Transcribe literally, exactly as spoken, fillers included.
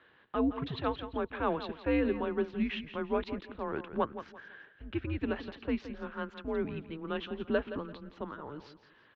I will put it out of my power to fail in my resolution by writing to Clara at once, and giving you the letter to place in her hands tomorrow evening when I shall have left London some hours.